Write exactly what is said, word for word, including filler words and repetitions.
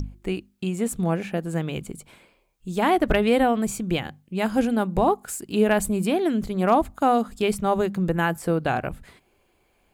Ты изи сможешь это заметить. Я это проверила на себе. Я хожу на бокс, и раз в неделю на тренировках есть новые комбинации ударов.